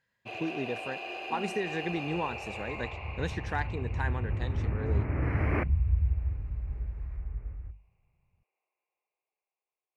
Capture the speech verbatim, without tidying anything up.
completely different. Obviously, there's going to be nuances, right? Like, unless you're tracking the time under tension, really.